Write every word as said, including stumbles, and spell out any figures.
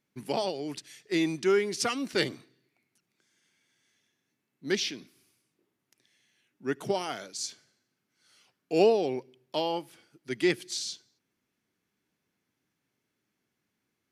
involved in doing something. Mission requires all of the gifts